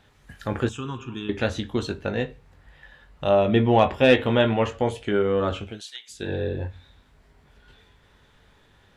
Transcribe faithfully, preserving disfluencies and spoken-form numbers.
Impressionnant tous les classicos cette année. Euh, mais bon, après, quand même, moi je pense que la Champions League, c'est